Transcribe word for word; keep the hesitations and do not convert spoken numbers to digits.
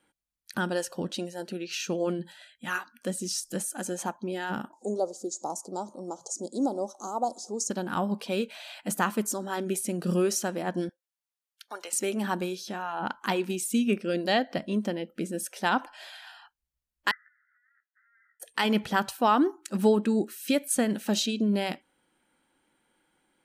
Aber das Coaching ist natürlich schon, ja, das ist, das, also es hat mir unglaublich viel Spaß gemacht und macht es mir immer noch. Aber ich wusste dann auch, okay, es darf jetzt nochmal ein bisschen größer werden. Und deswegen habe ich äh, I V C gegründet, der Internet Business Club. Eine Plattform, wo du vierzehn verschiedene